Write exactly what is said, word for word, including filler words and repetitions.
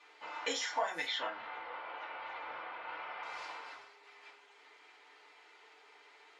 Ich freue mich schon.